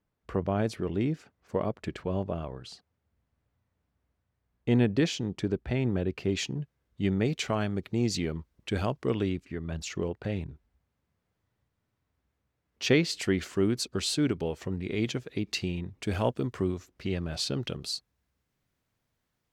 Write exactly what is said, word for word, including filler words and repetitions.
provides relief for up to twelve hours. In addition to the pain medication, you may try magnesium to help relieve your menstrual pain. Chaste tree fruits are suitable from the age of eighteen to help improve P M S symptoms.